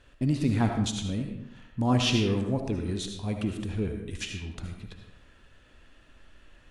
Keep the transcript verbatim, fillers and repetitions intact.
Anything happens to me, my share of what there is, I give to her, if she will take it.